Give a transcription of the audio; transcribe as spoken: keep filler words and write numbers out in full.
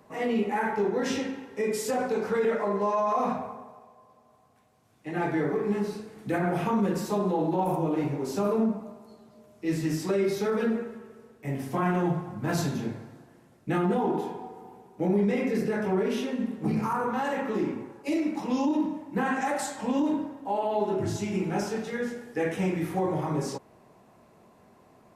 any act of worship except the Creator Allah. And I bear witness that Muhammad sallallahu alayhi wa sallam is his slave servant and final messenger. Now note, when we make this declaration, we automatically include, not exclude, all the preceding messengers that came before Muhammad sallallahu alayhi wa sallam.